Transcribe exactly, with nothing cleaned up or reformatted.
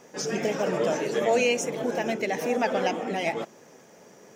Y tres dormitorios. Hoy es justamente la firma con la, la